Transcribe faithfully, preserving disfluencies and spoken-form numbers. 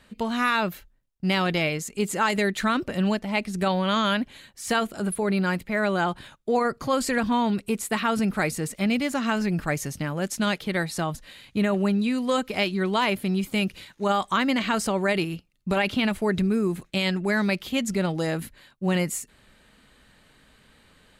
people have nowadays. It's either Trump and what the heck is going on south of the forty-ninth parallel, or closer to home, it's the housing crisis. And it is a housing crisis now. Let's not kid ourselves. You know, when you look at your life and you think, well, I'm in a house already, but I can't afford to move. And where are my kids going to live when it's